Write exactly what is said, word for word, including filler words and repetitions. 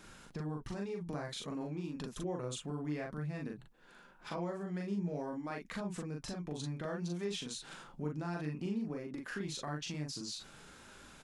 There were plenty of blacks on Omin to thwart us were we apprehended. However many more might come from the temples and gardens of Ishis would not in any way decrease our chances.